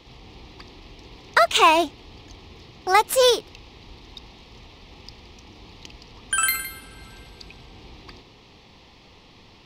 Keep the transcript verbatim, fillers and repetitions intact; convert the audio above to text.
Okay. Let's eat.